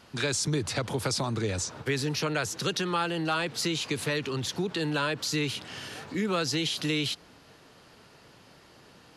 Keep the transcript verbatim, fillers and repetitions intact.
Kongress mit, Herr Professor Andreas? Wir sind schon das dritte Mal in Leipzig, gefällt uns gut in Leipzig, übersichtlich.